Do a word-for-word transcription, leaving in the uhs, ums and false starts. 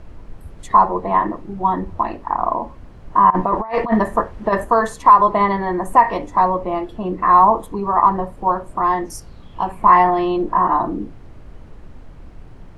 travel ban one point oh. Um, but right when the, fir the first travel ban and then the second travel ban came out, we were on the forefront of filing um,